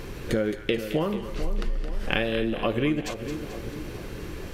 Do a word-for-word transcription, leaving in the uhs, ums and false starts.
go F one, and I could either